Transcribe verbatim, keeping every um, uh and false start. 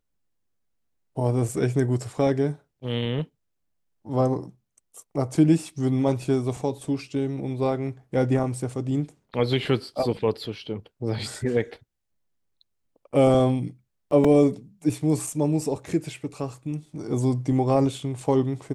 Boah, das ist echt eine gute Frage, Mhm. weil natürlich würden manche sofort zustimmen und sagen, ja, die haben es ja verdient. Also ich würde Aber, sofort zustimmen, sage ich direkt. ähm, aber ich muss, man muss auch kritisch betrachten, also die moralischen Folgen,